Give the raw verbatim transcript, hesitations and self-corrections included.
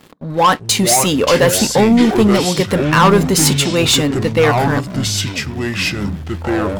want to want see, or that's the see, only thing that will get them out of the situation that they are currently. The situation that they are